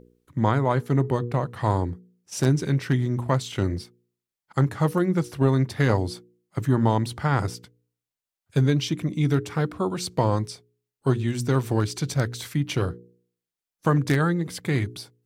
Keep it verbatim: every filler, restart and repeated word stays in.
my life in a book dot com sends intriguing questions, uncovering the thrilling tales of your mom's past, and then she can either type her response or use their voice-to-text feature. From daring escapes